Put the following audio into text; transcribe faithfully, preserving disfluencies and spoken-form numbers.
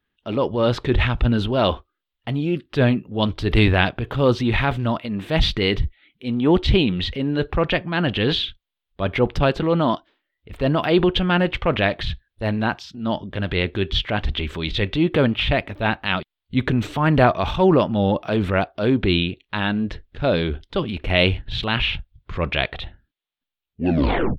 a lot worse could happen as well. And you don't want to do that because you have not invested in your teams, in the project managers, by job title or not. If they're not able to manage projects, then that's not going to be a good strategy for you. So do go and check that out. You can find out a whole lot more over at obandco.uk slash project.